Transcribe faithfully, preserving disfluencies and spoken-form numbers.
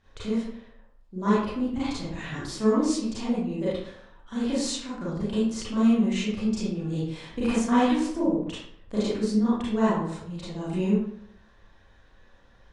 To like me better, perhaps, for honestly telling you that I have struggled against my emotion continually, because I have thought that it was not well for me to love you.